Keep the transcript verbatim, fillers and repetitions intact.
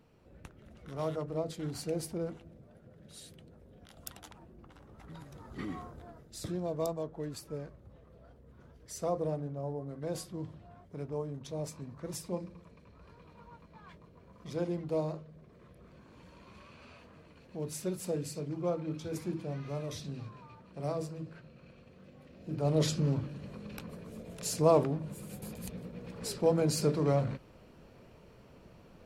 Draga braćo i sestre, svima vama koji ste sabrani na ovome mjestu pred ovim časnim krstom, želim da od srca i sa ljubavlju čestitam današnji praznik i današnju slavu, spomen svetoga